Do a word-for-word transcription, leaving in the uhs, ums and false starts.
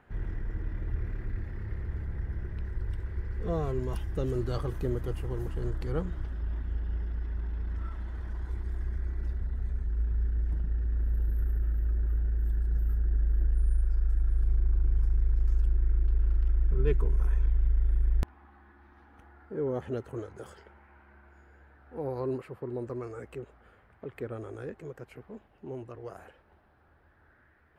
آه المحطة من داخل كما كتشوفوا المشاهدين الكرام. خليكم معايا. ايوا حنا دخلنا داخل ونشوفوا المنظر من هنا كيما الكيران هنايا كما كتشوفوا منظر واعر.